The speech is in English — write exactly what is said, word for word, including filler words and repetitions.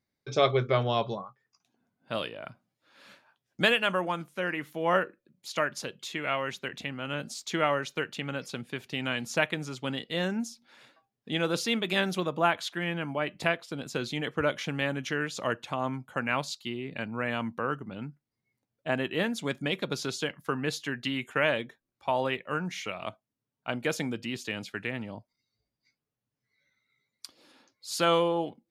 to talk with Benoit Blanc. Hell yeah. Minute number one thirty-four starts at two hours, thirteen minutes. two hours, thirteen minutes, and fifty-nine seconds is when it ends. You know, the scene begins with a black screen and white text, and it says unit production managers are Tom Karnowski and Ram Bergman. And it ends with makeup assistant for Mister D. Craig, Polly Earnshaw. I'm guessing the D stands for Daniel. So